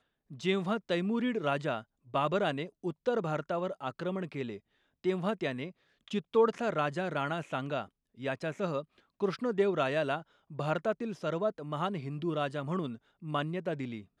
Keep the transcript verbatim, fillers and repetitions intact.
जेव्हा तैमुरीड राजा बाबराने उत्तर भारतावर आक्रमण केले, तेव्हा त्याने चित्तोडचा राजा राणा सांगा याच्यासह कृष्णदेवरायाला भारतातील सर्वात महान हिंदू राजा म्हणून मान्यता दिली.